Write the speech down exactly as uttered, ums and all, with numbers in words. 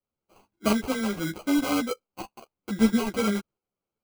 Something is included, did not get